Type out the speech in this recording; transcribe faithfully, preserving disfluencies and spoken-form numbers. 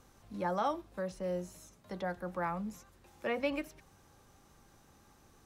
yellow versus the darker browns, but I think it's